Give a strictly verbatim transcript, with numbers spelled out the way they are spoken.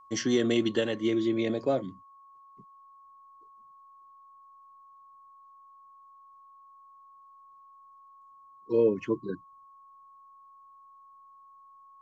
şu yemeği bir dene diyebileceğim bir yemek var mı? Oo, çok güzel.